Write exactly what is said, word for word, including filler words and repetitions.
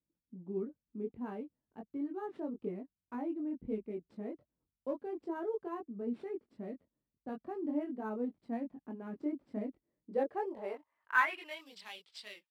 गुड़, मिठाई आ तिलबा सबकेँ आगि में फेंकैत छथि, ओकर चारू कात बैसैत छथि, तखन धरि गाबैत छथि आ नाचैत छथि जखन धरि आगि नहि मिझाइत छै।